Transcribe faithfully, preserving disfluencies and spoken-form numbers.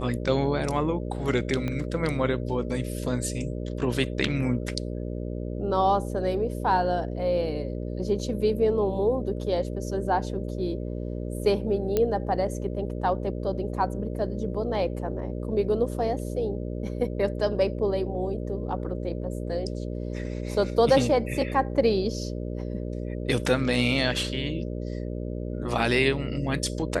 Então era uma loucura. Eu tenho muita memória boa da infância, hein? Aproveitei muito. Nossa, nem me fala. É, a gente vive num mundo que as pessoas acham que ser menina parece que tem que estar o tempo todo em casa brincando de boneca, né? Comigo não foi assim. Eu também pulei muito, aprontei bastante. Sou toda cheia de cicatriz. Eu também acho que vale uma disputa